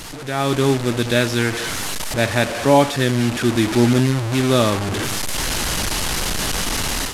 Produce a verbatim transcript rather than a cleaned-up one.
looked out over the desert that had brought him to the woman he loved.